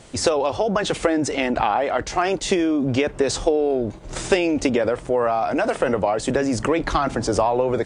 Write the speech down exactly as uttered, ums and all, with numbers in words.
So a whole bunch of friends and I are trying to get this whole thing together for uh, another friend of ours who does these great conferences all over the